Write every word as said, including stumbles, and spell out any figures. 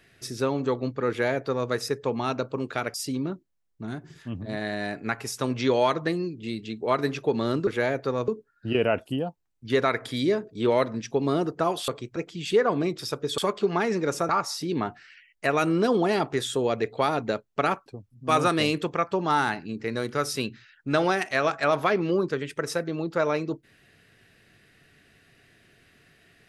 decisão de algum projeto ela vai ser tomada por um cara acima, né? Uhum. É, na questão de ordem, de, de ordem de comando, projeto, ela... hierarquia. De hierarquia e ordem de comando e tal, só que, que geralmente essa pessoa, só que o mais engraçado tá acima, ela não é a pessoa adequada para vazamento, para tomar, entendeu? Então, assim, não é, ela, ela vai muito, a gente percebe muito ela indo